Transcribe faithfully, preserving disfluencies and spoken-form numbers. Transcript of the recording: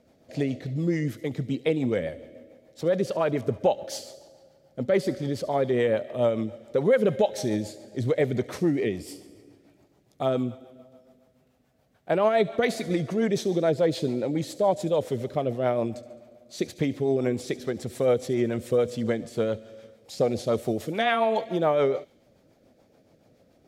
could move and could be anywhere. So we had this idea of the box. And basically this idea um, that wherever the box is, is wherever the crew is. Um, and I basically grew this organization, and we started off with a kind of around six people, and then six went to thirty, and then thirty went to so on and so forth. And now, you know,